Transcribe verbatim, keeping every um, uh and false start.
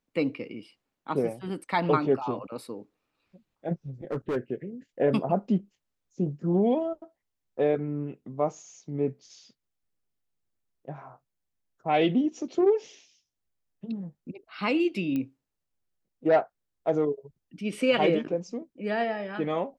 denke ich. Also, es Ja. ist jetzt kein Okay, Manga okay. oder so. Okay, okay. Ähm, hat die Figur, ähm, was mit ja, Heidi zu tun? Mit Heidi? Ja, also Die Heidi Serie? kennst du? Ja, ja, ja. Genau.